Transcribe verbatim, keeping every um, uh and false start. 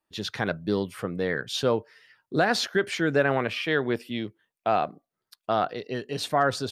just kind of build from there. So last scripture that I want to share with you, um, uh, as far as this